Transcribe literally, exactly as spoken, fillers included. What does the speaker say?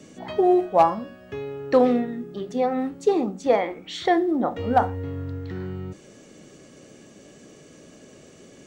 枯黄，冬已经渐渐深浓了。